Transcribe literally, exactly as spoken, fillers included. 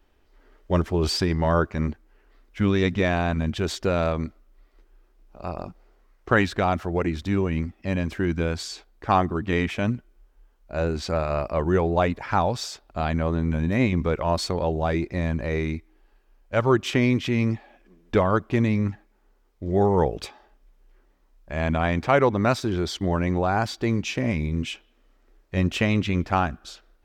wonderful to see Mark and Julie again, and just um, uh, praise God for what he's doing in and through this congregation as uh, a real lighthouse. I know in the name, but also a light in a ever-changing, darkening world. And I entitled the message this morning, Lasting Change in Changing Times.